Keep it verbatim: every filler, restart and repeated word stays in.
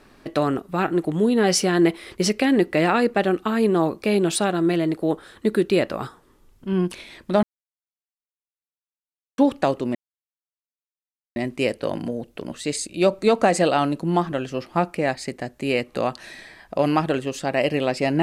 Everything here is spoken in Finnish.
on niin kuin muinaisjäänne, niin se kännykkä ja iPad on ainoa keino saada meille niin kuin nykytietoa. Mm, mutta on suhtautuminen tietoon on muuttunut. Siis jokaisella on niin kuin mahdollisuus hakea sitä tietoa, on mahdollisuus saada erilaisia